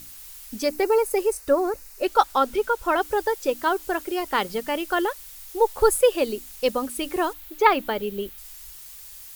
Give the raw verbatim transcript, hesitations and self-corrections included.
ଯେତେବେଳେ ସେହି ଷ୍ଟୋର୍ ଏକ ଅଧିକ ଫଳପ୍ରଦ ଚେକ୍ଆଉଟ୍ ପ୍ରକ୍ରିୟା କାର୍ଯ୍ୟକାରୀ କଲା, ମୁଁ ଖୁସି ହେଲି ଏବଂ ଶୀଘ୍ର ଯାଇପାରିଲି।